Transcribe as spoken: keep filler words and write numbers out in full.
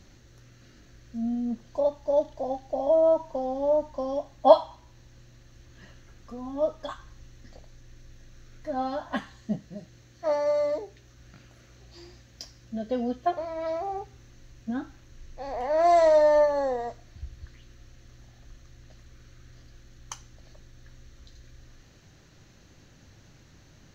うんここここここおこかか¿No te gusta? ¿No?